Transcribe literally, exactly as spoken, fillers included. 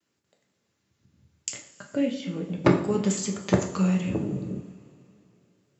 какая сегодня погода в сыктывкаре